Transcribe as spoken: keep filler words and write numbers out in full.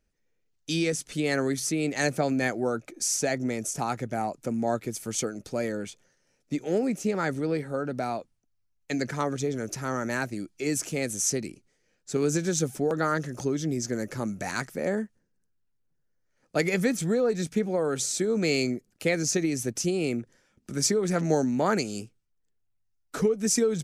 E S P N, or we've seen N F L Network segments talk about the markets for certain players. The only team I've really heard about in the conversation of Tyrann Mathieu is Kansas City. So is it just a foregone conclusion he's going to come back there? Like, if it's really just people are assuming Kansas City is the team, but the Steelers have more money, could the Steelers